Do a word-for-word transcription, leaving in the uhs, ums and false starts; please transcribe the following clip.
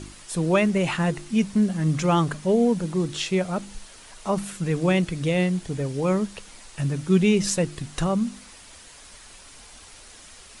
So when they had eaten and drunk all the good cheer up, off they went again to their work, and the goody said to Tom,